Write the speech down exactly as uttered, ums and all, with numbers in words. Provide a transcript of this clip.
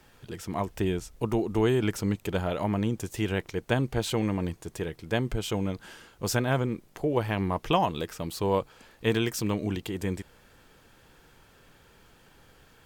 liksom alltid, och då, då är liksom mycket det här, om man är inte tillräckligt den personen, man är inte tillräckligt den personen. Och sen även på hemmaplan liksom, så är det liksom de olika identiteterna.